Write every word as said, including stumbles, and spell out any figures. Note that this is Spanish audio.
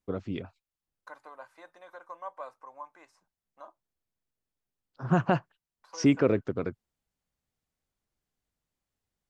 Geografía. Cartografía tiene que ver con mapas por One Piece, ¿no? Puede Sí, ser. correcto, correcto.